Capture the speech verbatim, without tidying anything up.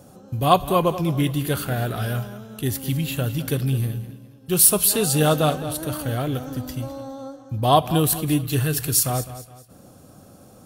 बाप को अब अपनी बेटी का ख्याल आया कि इसकी भी शादी करनी है, जो सबसे ज्यादा उसका ख्याल रखती थी। बाप ने उसके लिए जहेज के साथ